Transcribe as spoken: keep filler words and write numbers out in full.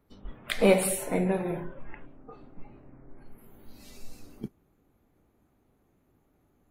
Yes, I love you.